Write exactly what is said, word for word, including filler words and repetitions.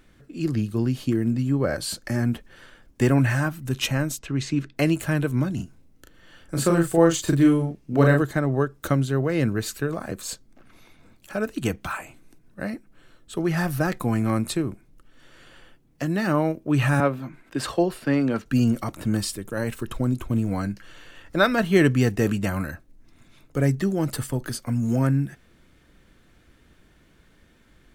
illegally here in the U S, and they don't have the chance to receive any kind of money. And so they're forced to do whatever kind of work comes their way and risk their lives. How do they get by, right? So we have that going on too. And now we have this whole thing of being optimistic, right, for twenty twenty-one. And I'm not here to be a Debbie Downer, but I do want to focus on one